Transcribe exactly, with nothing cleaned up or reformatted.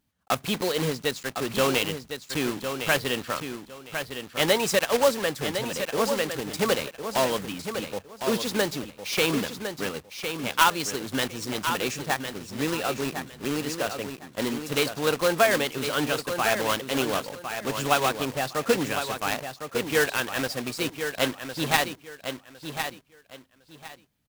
of people in his district who had donated to President Trump. And then he said it wasn't meant to intimidate. It wasn't meant to intimidate all of these people. It was just meant to shame them, really. Obviously, it was meant as an intimidation tactic. It was really ugly, it was really disgusting. And in today's political environment, it was unjustifiable on any level, which is why Joaquin Castro couldn't justify it. He appeared on M S N B C, and he had, and he had, and he had.